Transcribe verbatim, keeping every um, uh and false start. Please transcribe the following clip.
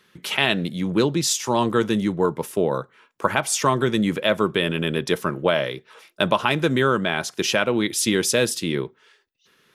you can, you will be stronger than you were before, perhaps stronger than you've ever been and in a different way. And behind the mirror mask, the Shadow Seer says to you,